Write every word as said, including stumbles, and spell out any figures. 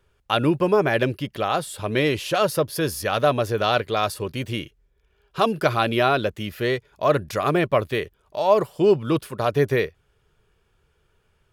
Anupama madam کی class ہمیشہ سب سے زیادہ مزے دار کلاس ہوتی تھی۔ ہم کہانیاں، لطیفے اور ڈرامے پڑھتے اور خوب لطف اٹھاتے تھے۔